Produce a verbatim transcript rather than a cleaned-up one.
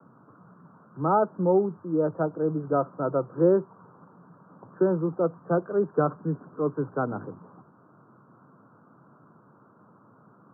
მას მოუწია ჩაკრების გახსნა და დღეს ჩვენ ზუსტად ჩაკრის გახსნის პროცესს განახებთ.